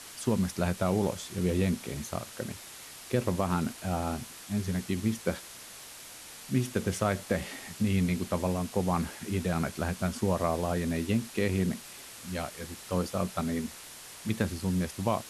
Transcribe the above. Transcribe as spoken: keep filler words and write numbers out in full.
Suomesta lähdetään ulos ja vielä Jenkkeihin saakka, niin kerro vähän ää, ensinnäkin, mistä, mistä te saitte niin, niin kuin tavallaan kovan idean, että lähdetään suoraan laajeneen Jenkkeihin, ja, ja sitten toisaalta, niin mitä se sun mielestä vaatii?